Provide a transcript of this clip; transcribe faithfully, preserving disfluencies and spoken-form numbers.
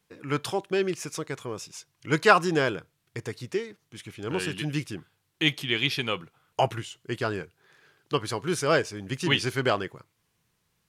le trente mai mille sept cent quatre-vingt-six. Le cardinal est acquitté, puisque finalement euh, c'est une est... victime. Et qu'il est riche et noble. En plus, et cardinal. Non, puis en plus, c'est vrai, c'est une victime, oui. Il s'est fait berner, quoi.